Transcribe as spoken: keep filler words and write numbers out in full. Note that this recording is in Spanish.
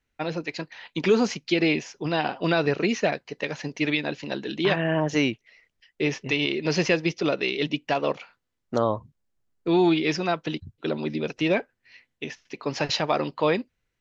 Ah, no es de acción. Incluso si quieres una, una de risa que te haga sentir bien al final del día. Ah, sí. Eh, Este, no sé si has visto la de El Dictador. No. Uy, es una película muy divertida, este, con Sacha Baron Cohen.